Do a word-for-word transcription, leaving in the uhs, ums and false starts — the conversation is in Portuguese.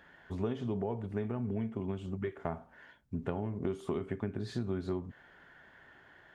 Os lanches do Bob's lembram muito os lanches do B K. Então eu, sou, eu fico entre esses dois. Eu